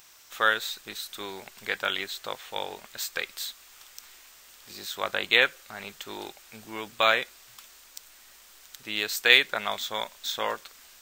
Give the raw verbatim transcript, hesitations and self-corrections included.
First is to get a list of all states. This is what I get. I need to group by the state and also sort